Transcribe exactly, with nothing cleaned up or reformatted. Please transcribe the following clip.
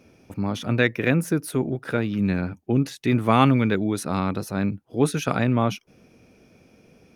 Aufmarsch an der Grenze zur Ukraine und den Warnungen der U S A, dass ein russischer Einmarsch